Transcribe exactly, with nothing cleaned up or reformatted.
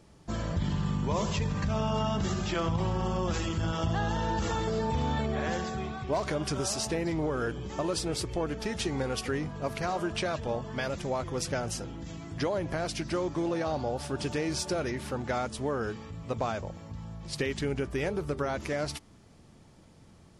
Won't you come and join us as we... Welcome to the Sustaining Word, a listener-supported teaching ministry of Calvary Chapel, Manitowoc, Wisconsin. Join Pastor Joe Guglielmo for today's study from God's Word, the Bible. Stay tuned at the end of the broadcast